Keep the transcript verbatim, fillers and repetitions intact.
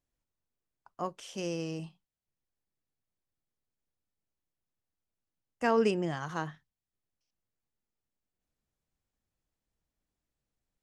โอเคเกาหลีเหนือค่ะ